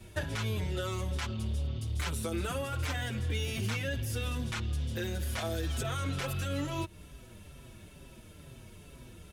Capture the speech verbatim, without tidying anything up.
Let me know, cause I know I can't be here too if I jump off the roof.